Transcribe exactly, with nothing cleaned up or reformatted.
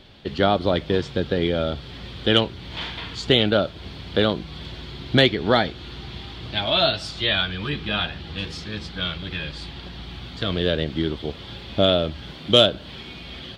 at jobs like this that they uh, they don't stand up. They don't make it right. Now us, yeah, I mean, we've got it. It's it's done. Look at this. Tell me that ain't beautiful. Uh, but